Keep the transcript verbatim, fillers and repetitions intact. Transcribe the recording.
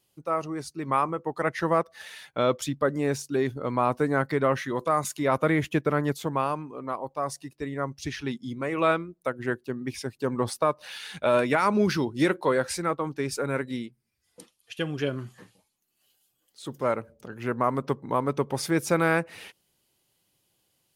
komentářů, jestli máme pokračovat, případně jestli máte nějaké další otázky. Já tady ještě teda něco mám na otázky, které nám přišly e-mailem, takže k těm bych se chtěl dostat. Já můžu. Jirko, jak jsi na tom ty s energií? Ještě můžem. Super, takže máme to, máme to posvěcené.